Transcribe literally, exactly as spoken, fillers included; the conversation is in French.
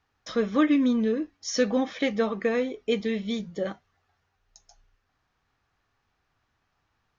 Être volumineux, se gonfler d'orgueil et de vide.